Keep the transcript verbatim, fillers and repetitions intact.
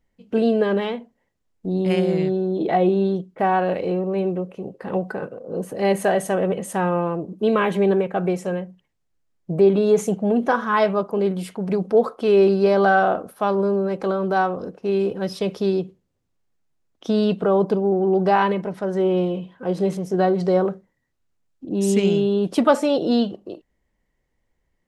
disciplina, né? É, E aí, cara, eu lembro que o ca- o ca- essa, essa, essa imagem vem na minha cabeça, né? Dele, assim, com muita raiva quando ele descobriu o porquê e ela falando, né, que ela andava, que ela tinha que, que ir para outro lugar, né, para fazer as necessidades dela. sim. E, tipo assim,